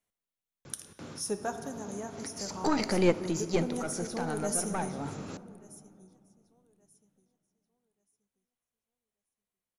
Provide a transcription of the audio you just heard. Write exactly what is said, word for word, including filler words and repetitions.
Сколько лет президенту Казахстана Назарбаева?